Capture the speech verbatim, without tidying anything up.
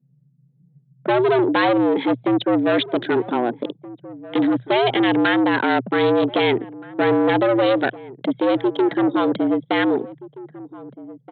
President Biden has since reversed the Trump policy, and Jose and Armanda are applying again for another waiver to see if he can come home to his family.